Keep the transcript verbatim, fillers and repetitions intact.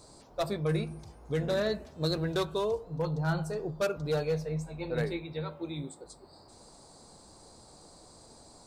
काफी बड़ी विंडो है, मगर विंडो को बहुत ध्यान से ऊपर दिया गया सही, ताकि नीचे की जगह पूरी यूज कर सके।